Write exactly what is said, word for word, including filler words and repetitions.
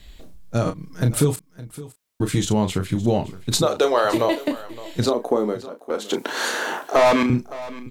um, and feel and feel refuse to answer if you want. It's not. Don't worry, I'm not. It's not a Cuomo type question. Um,